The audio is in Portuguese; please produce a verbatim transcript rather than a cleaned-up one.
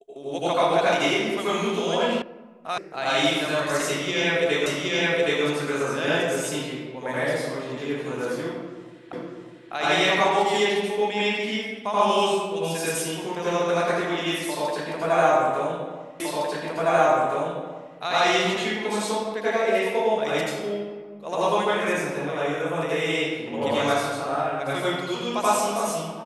o vocal vocal dele foi muito longe. Aí fizemos uma parceria, vendemos parceria, vendemos empresas grandes, assim, de comércio, hoje em dia, aqui no Brasil. Aí acabou que a gente ficou meio que famoso, vamos dizer assim, pela, pela categoria de software que trabalhava. Então, software que trabalhava. Então, aí a gente começou a pegar ele, ficou bom. Aí, tipo, alavancou a empresa, entendeu? Aí eu levantei, um pouquinho mais funcionário. Aí foi tudo passinho, passinho.